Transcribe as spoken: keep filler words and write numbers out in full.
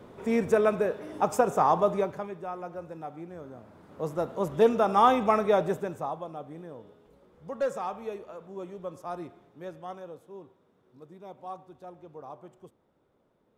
तीर चलन तो अक्सर सहाबा की अखा में जा लगन तो नाबीने हो जाए। उस दा, उस दिन का ना ही बन गया जिस दिन सहाबा नाबीने हो गए। बुढ़े साहबी अबू अयूब अंसारी मेज़बान रसूल मदीना पाक तो चल के बुढ़ापे कुछ